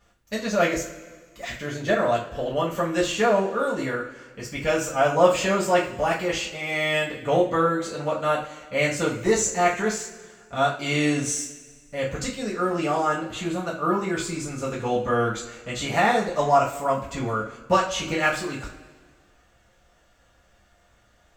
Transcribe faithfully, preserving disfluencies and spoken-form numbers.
And just, I guess, actors in general. I pulled one from this show earlier. It's because I love shows like Blackish and Goldbergs and whatnot. And so this actress uh, is, uh, particularly early on, she was on the earlier seasons of the Goldbergs, and she had a lot of frump to her, but she can absolutely